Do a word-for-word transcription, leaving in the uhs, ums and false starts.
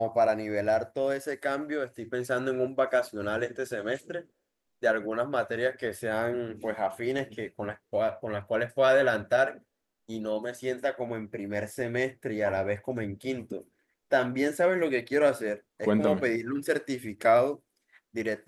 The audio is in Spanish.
como para nivelar todo ese cambio, estoy pensando en un vacacional este semestre de algunas materias que sean pues afines, que con las, cua- con las cuales pueda adelantar y no me sienta como en primer semestre y a la vez como en quinto. También sabes lo que quiero hacer, es como Cuéntame. pedirle un certificado directamente